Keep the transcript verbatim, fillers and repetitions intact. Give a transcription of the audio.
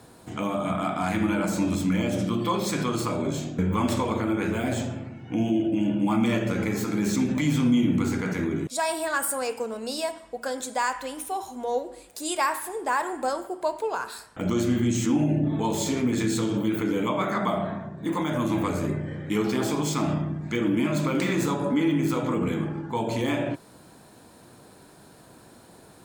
a, a, a remuneração dos médicos, de todo o setor de saúde. Vamos colocar, na verdade, um, um, uma meta, que é estabelecer um piso mínimo para essa categoria. Já em relação à economia, o candidato informou que irá fundar um banco popular. Em dois mil e vinte e um, o auxílio emergencial do governo federal vai acabar. E como é que nós vamos fazer? Eu tenho a solução, pelo menos para minimizar, minimizar o problema. Qual que é?